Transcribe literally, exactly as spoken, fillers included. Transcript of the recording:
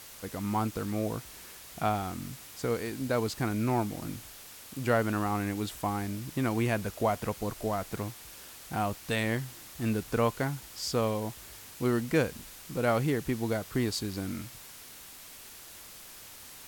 like a month or more. Um, so it, that was kind of normal, and driving around, and it was fine. You know, we had the cuatro por cuatro out there in the troca, so we were good. But out here, people got Priuses, and